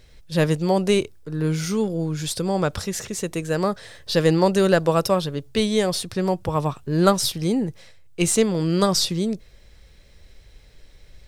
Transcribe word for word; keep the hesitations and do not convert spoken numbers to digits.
J'avais demandé, le jour où justement on m'a prescrit cet examen, j'avais demandé au laboratoire, j'avais payé un supplément pour avoir l'insuline. Et c'est mon insuline.